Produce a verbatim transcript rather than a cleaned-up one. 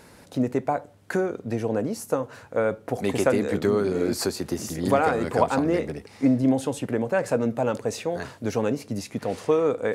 qui n'étaient pas que des journalistes, euh, pour mais que qui ça, étaient plutôt euh, société civile, voilà, comme, et pour comme amener une dimension supplémentaire et que ça ne donne pas l'impression ouais. de journalistes qui discutent entre eux